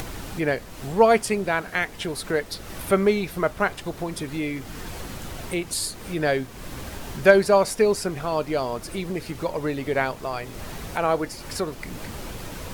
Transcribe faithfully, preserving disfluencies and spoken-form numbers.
you know, writing that actual script, for me, from a practical point of view, it's, you know, those are still some hard yards, even if you've got a really good outline. And I would sort of